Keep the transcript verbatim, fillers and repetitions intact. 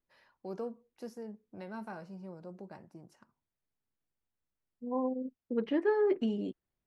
我都就是没办法有信心，我都不敢进场。哦，我觉得以